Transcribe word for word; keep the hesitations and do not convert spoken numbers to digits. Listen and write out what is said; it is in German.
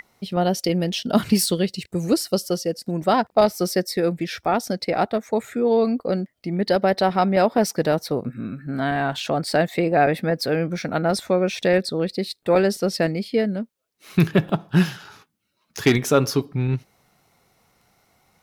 war das den Menschen auch nicht so richtig bewusst, was das jetzt nun war. War es das jetzt hier irgendwie Spaß, eine Theatervorführung? Und die Mitarbeiter haben ja auch erst gedacht so, hm, naja, Schornsteinfeger habe ich mir jetzt irgendwie ein bisschen anders vorgestellt. So richtig doll ist das ja nicht hier, ne? Trainingsanzug, hm.